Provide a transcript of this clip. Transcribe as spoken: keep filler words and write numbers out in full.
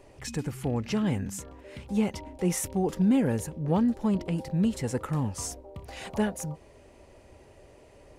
next to the four giants, yet they sport mirrors one point eight meters across. That's